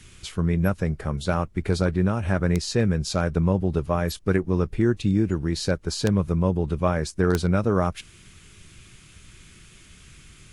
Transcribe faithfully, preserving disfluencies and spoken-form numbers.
For me, nothing comes out because I do not have any SIM inside the mobile device, but it will appear to you to reset the SIM of the mobile device. There is another option.